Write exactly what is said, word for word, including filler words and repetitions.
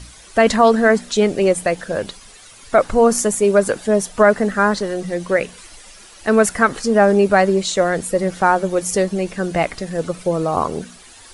They told her as gently as they could, but poor Sissy was at first broken-hearted in her grief, and was comforted only by the assurance that her father would certainly come back to her before long.